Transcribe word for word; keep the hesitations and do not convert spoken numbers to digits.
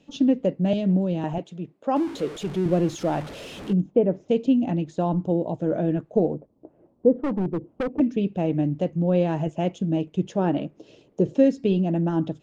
unfortunate that Maya Moya had to be prompted to do what is right instead of setting an example of her own accord. This will be the second repayment that Moya has had to make to Tshwane, the first being an amount of